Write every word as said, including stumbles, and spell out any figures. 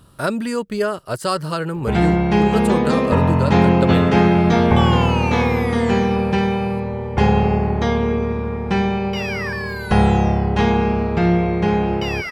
Amblyopia అసాధారణం మరియు ఉన్నచోట అరుదుగా దట్టమైనది.